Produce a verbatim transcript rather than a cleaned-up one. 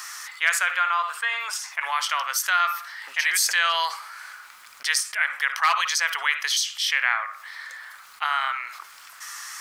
Yes, I've done all the things and watched all the stuff, and it's still just, I'm going to probably just have to wait this shit out. Um,